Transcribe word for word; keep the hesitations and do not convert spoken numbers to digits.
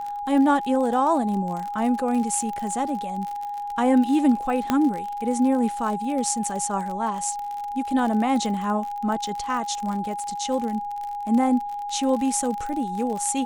I am not ill at all anymore. I am going to see Cosette again. I am even quite hungry. It is nearly five years since I saw her last. You cannot imagine how much attached one gets to children. And then, she will be so pretty, you will see.